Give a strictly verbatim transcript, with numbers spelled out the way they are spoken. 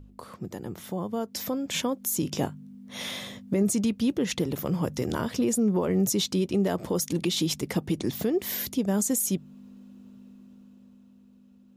mit einem Vorwort von Schott Ziegler. Wenn Sie die Bibelstelle von heute nachlesen wollen, sie steht in der Apostelgeschichte Kapitel fünf, die Verse sieben.